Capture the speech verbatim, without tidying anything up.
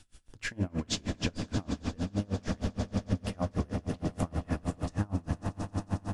the train on which he had just come had been a mail train, and calculated that he would find half the town there.